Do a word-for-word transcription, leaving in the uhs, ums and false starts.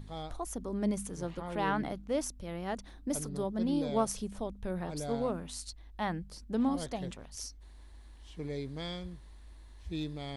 possible ministers of the crown at this period, Mister Dobony was, he thought, perhaps the worst and the most dangerous.